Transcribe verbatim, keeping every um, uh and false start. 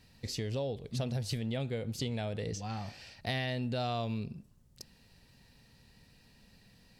six years old, sometimes even younger. I'm seeing nowadays. Wow. And um,